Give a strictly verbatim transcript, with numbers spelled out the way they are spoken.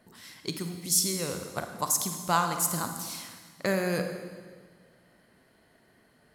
et que vous puissiez euh, voilà, voir ce qui vous parle, et cetera. Euh,